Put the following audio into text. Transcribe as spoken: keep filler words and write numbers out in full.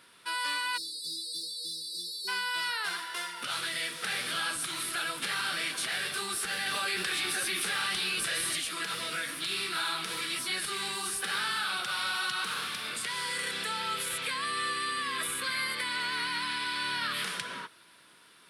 Plameny pekla zůstanou v dáli, čertů se nebojím, držím se svých přání, cestičku na povrch vnímám, můj nic mě zůstává. Čertovská slina.